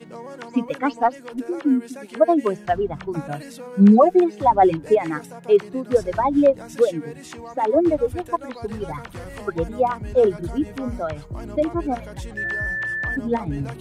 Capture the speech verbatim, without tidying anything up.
Si te casas y tienes toda vuestra vida juntos. Muebles La Valenciana, estudio de baile Wendy, salón de belleza presumida, joyería El Rubí punto es, centro de Line.